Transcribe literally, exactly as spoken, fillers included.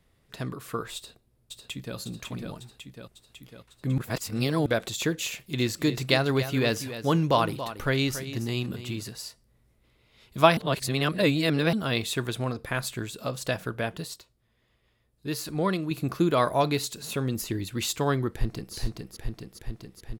September first, two thousand twenty-one. Good morning, Antelope Baptist Church. It is good to gather with you as one body to praise the name of Jesus. If I like to, I serve as one of the pastors of Stafford Baptist. This morning we conclude our August sermon series, Restoring Repentance. Repentance, repentance, repentance, repentance.